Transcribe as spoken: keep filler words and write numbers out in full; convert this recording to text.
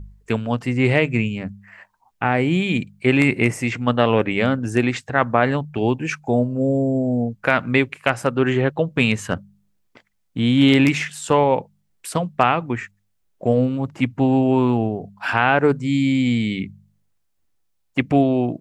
Tem um monte de regrinha. Aí, ele, esses Mandalorianos, eles trabalham todos como ca- meio que caçadores de recompensa. E eles só são pagos com o tipo raro de tipo